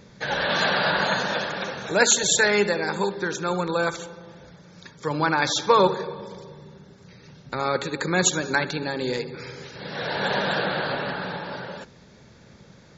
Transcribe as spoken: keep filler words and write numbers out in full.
Let's just say that I hope there's no one left from when I spoke uh, to the commencement in nineteen ninety-eight.